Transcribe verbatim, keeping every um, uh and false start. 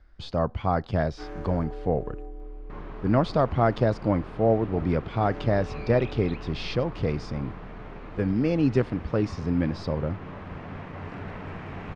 Star Podcast going forward. The North Star Podcast going forward will be a podcast dedicated to showcasing the many different places in Minnesota